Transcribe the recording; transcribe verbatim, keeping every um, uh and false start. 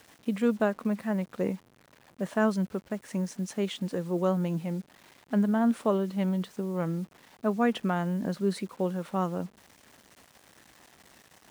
He drew back mechanically, a thousand perplexing sensations overwhelming him, and the man followed him into the room, a white man, as Lucy called her father.